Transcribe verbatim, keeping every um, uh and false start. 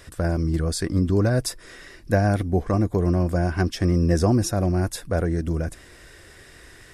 و میراث این دولت در بحران کرونا و همچنین نظام سلامت برای دولت.